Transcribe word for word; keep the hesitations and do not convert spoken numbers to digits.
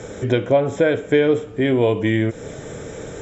If the concept fails, it will be